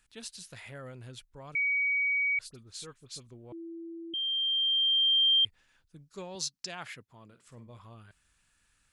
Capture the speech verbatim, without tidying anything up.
just as the heron has brought it to the surface of the water, the gulls dash upon it from behind.